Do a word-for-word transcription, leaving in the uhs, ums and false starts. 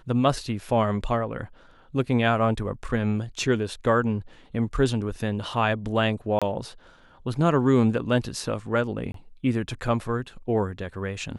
the musty farm parlor, looking out onto a prim, cheerless garden imprisoned within high blank walls, was not a room that lent itself readily either to comfort or decoration.